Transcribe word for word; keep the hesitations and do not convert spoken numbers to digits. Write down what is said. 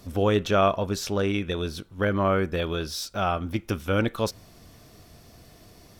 Voyager, obviously. There was Remo. There was um, Victor Vernicos.